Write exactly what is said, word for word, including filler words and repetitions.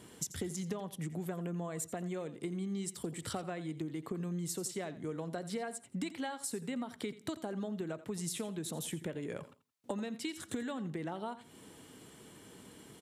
Vice-présidente du gouvernement espagnol et ministre du Travail et de l'économie sociale, Yolanda Díaz, déclare se démarquer totalement de la position de son supérieur. Au même titre que León Belarra,